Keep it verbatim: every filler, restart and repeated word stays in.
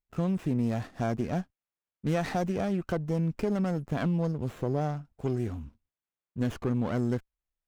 كن في مياه هادئة. مياه هادئة يقدم كلمة التأمل والصلاة كل يوم. نشكر المؤلف